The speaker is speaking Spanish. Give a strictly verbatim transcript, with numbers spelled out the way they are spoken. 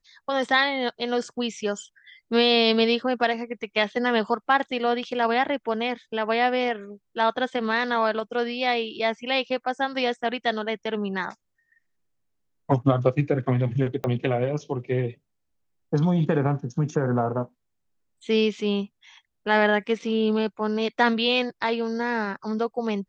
cuando estaban en, en los juicios. Me, me dijo mi pareja que te quedaste en la mejor parte y luego dije, la voy a reponer, la voy a ver la otra semana o el otro día y, y así la dejé pasando y hasta ahorita no la he terminado. Pues, la verdad sí te recomiendo mucho que también que la veas porque es muy interesante, es muy chévere, la verdad. Sí, sí, la verdad que sí me pone. También hay una, un documental